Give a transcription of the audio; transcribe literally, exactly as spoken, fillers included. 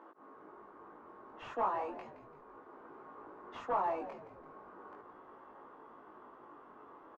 Schweig. Schweig.